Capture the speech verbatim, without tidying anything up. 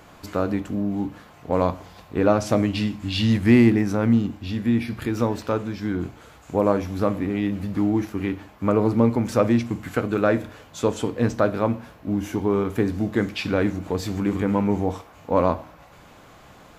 stade et tout, voilà. Et là, samedi, j'y vais, les amis, j'y vais, je suis présent au stade, je, voilà, je vous enverrai une vidéo, je ferai, malheureusement, comme vous savez, je ne peux plus faire de live, sauf sur Instagram ou sur euh, Facebook, un petit live ou quoi, si vous voulez vraiment me voir, voilà.